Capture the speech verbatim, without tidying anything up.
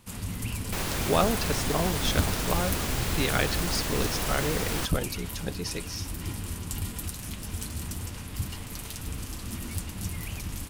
While it has long shelf life, the items will expire in twenty twenty-six.